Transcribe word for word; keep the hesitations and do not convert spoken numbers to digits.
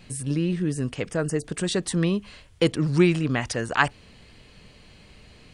Lee, who's in Cape Town, says, Patricia, to me, it really matters. I